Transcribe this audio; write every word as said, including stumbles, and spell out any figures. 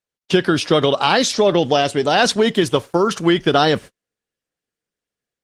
Kicker struggled. I struggled last week. Last week is the first week that I have